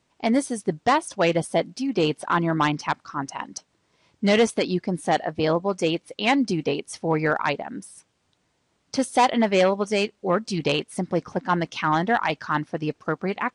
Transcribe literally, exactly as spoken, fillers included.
And this is the best way to set due dates on your MindTap content. Notice that you can set available dates and due dates for your items. To set an available date or due date, simply click on the calendar icon for the appropriate activity